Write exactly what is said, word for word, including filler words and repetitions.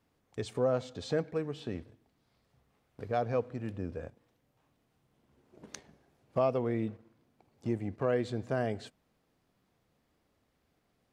is for us to simply receive it. May God help you to do that. Father, we give you praise and thanks